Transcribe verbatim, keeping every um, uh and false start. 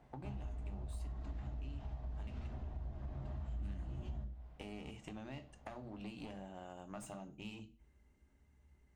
وقال لها هتجوز ست. طب ايه هنتجوز؟ إيه اهتمامات او ليا مثلا ايه